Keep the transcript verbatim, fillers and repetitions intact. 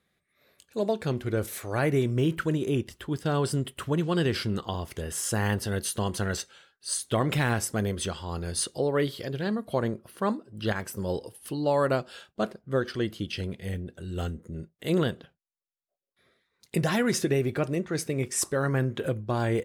Hello, welcome to the Friday, May twenty-eighth, two thousand twenty-one edition of the SANS Internet Storm Center's Stormcast. My name is Johannes Ulrich, and today I'm recording from Jacksonville, Florida, but virtually teaching in London, England. In Diaries today, we got an interesting experiment by